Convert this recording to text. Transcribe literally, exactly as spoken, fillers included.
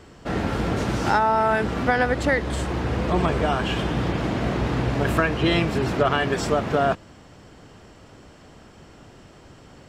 Uh, in front of a church. Oh my gosh. My friend James is behind us, slept uh